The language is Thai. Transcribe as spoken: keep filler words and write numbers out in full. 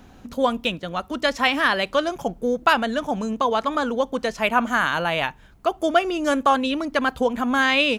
ทวงเก่งจังวะกูจะใช้หาอะไรก็เรื่องของกูป่ะมันเรื่องของมึงป่ะวะต้องมารู้ว่ากูจะใช้ทำหาอะไรอ่ะก็กูไม่มีเงินตอนนี้มึงจะมาทวงทำไม